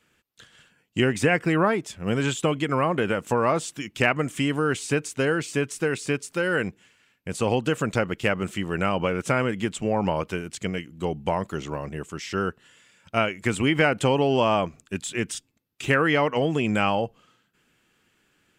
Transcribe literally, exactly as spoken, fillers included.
You're exactly right. I mean, there's just no getting around it. For us, the cabin fever sits there, sits there, sits there, and it's a whole different type of cabin fever now. By the time it gets warm out, it's going to go bonkers around here for sure. Because uh, we've had total, uh, it's it's carry out only now.